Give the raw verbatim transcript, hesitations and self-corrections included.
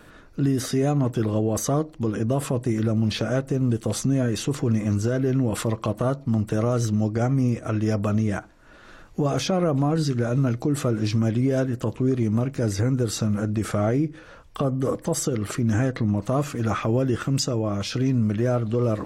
لصيانة الغواصات، بالإضافة إلى منشآت لتصنيع سفن إنزال وفرقاطات من طراز موغامي اليابانية. وأشار مارز إلى أن الكلفة الإجمالية لتطوير مركز هندرسون الدفاعي قد تصل في نهاية المطاف إلى حوالي خمسة وعشرين مليار دولار